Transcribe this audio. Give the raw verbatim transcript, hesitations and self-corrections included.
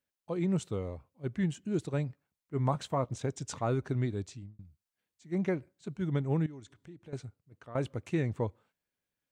og endnu større, og i byens yderste ring blev maksfarten sat til tredive kilometer i timen. Til gengæld så bygger man underjordiske p-pladser med gratis parkering for